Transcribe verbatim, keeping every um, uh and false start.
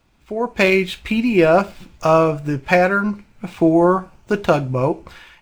four page P D F of the pattern for the tugboat.